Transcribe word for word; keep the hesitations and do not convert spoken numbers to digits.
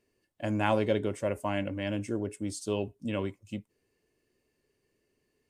And now they got to go try to find a manager, which we still, you know, we can keep